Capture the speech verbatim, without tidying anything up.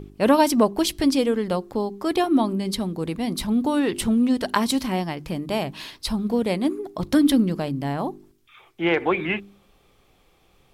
여러 가지 먹고 싶은 재료를 넣고 끓여 먹는 전골이면 전골 종류도 아주 다양할 텐데 전골에는 어떤 종류가 있나요? 예, 뭐 일